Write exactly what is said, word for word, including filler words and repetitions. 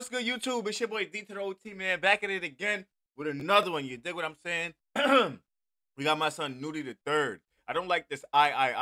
What's good, YouTube? It's your boy D to the O T, man. Back at it again with another one. You dig what I'm saying? We got my son Nudie the third. I don't like this I, I,